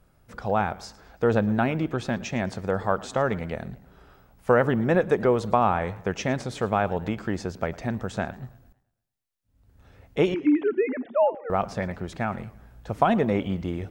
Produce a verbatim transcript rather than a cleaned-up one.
collapse, there's a ninety percent chance of their heart starting again. For every minute that goes by, their chance of survival decreases by ten percent. A E Ds are being installed throughout Santa Cruz County. To find an A E D,